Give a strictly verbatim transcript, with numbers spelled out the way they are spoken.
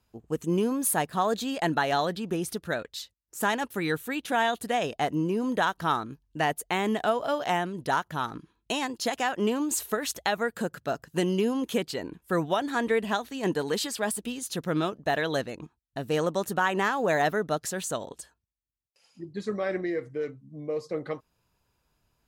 with Noom's psychology and biology-based approach. Sign up for your free trial today at Noom dot com. That's N O O M dot com. And check out Noom's first ever cookbook, The Noom Kitchen, for one hundred healthy and delicious recipes to promote better living. Available to buy now wherever books are sold. It just reminded me of the most uncomfortable